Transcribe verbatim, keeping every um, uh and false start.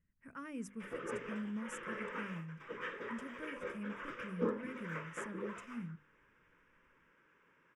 Her eyes were fixed upon the moss-covered ground, and her breath came quickly and irregularly several times.